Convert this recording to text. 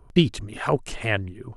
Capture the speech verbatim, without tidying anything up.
Beat me, how can you?